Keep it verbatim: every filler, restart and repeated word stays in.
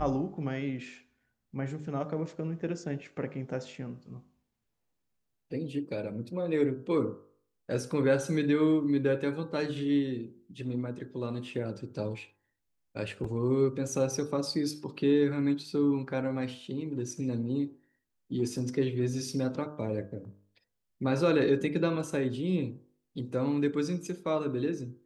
maluco, mas, mas no final acaba ficando interessante pra quem tá assistindo, entendeu? Entendi, cara. Muito maneiro. Pô, essa conversa me deu, me deu até vontade de, de me matricular no teatro e tal. Acho que eu vou pensar se eu faço isso, porque eu realmente sou um cara mais tímido, assim, na minha, e eu sinto que às vezes isso me atrapalha, cara. Mas olha, eu tenho que dar uma saidinha, então depois a gente se fala, beleza?